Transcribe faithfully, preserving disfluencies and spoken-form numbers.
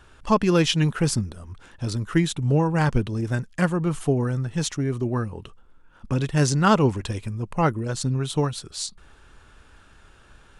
Population in Christendom has increased more rapidly than ever before in the history of the world, but it has not overtaken the progress in resources.